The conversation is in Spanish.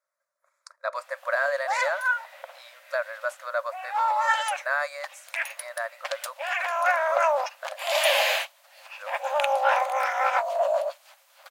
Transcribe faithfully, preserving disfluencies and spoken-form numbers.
la postemporada de la N B A. Y claro, en el básquetbol aposté por los Nuggets, tenían a Nikola Jokic.